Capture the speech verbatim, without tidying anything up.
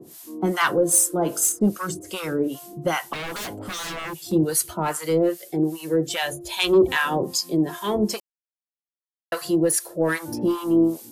And that was like super scary that all that time he was positive and we were just hanging out in the home together. He was quarantining